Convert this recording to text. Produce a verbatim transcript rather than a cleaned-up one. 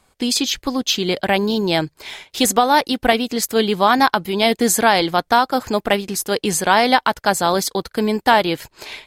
тысяч получили ранения. Хизбалла и правительство Ливана обвиняют Израиль в атаках, но правительство Израиля отказалось от комментариев.